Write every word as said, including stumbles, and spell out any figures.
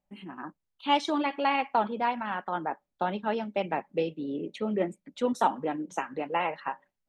นะคะแค่ช่วงแรกๆตอนที่ได้มาตอนแบบตอนที่เขายังเป็นแบบเบบีช่วงเดือนช่วงสองเดือนสามเดือนแรกค่ะ